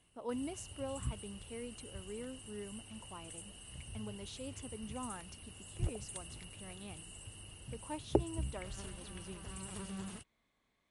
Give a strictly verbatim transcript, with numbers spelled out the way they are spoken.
But when Miss Brill had been carried to a rear room and quieted, and when the shades had been drawn to keep the curious ones from peering in, the questioning of Darcy was resumed.